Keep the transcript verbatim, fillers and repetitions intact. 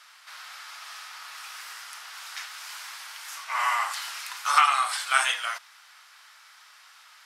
Ah, ah, la ilaha.